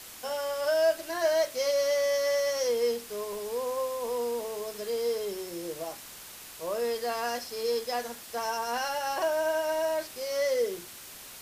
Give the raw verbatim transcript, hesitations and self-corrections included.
Oi, da, she, da, da,